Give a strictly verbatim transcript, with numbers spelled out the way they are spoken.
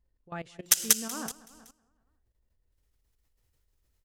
Why should she not?